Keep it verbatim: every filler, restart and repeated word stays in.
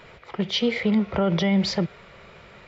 включи фильм про джеймса